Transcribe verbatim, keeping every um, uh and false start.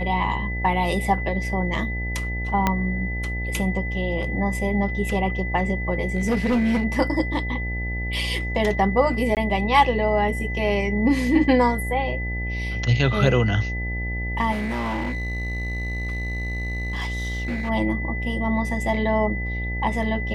para, para esa persona. Um, siento que, no sé, no quisiera que pase por ese sufrimiento, pero tampoco quisiera engañarlo, así que no sé. Tienes que coger eh, una. Ay, no. Ay, bueno, ok, vamos a hacerlo, hacer lo que